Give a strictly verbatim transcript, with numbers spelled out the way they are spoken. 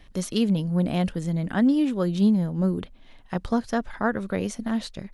This evening, when Aunt was in an unusually genial mood, I plucked up heart of grace and asked her,